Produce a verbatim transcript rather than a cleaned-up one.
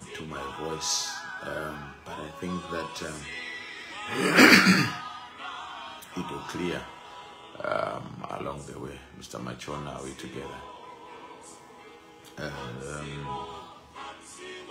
to my voice, um, but I think that um, it will clear um, along the way. Mister Machona, are we together? And um,